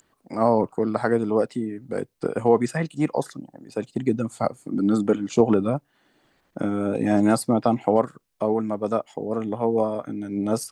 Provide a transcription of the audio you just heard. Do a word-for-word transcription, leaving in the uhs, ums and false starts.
اه كل حاجة دلوقتي بقت، هو بيسهل كتير أصلا، يعني بيسهل كتير جدا ف- ف- بالنسبة للشغل ده. آه، يعني أنا سمعت عن حوار أول ما بدأ، حوار اللي هو إن الناس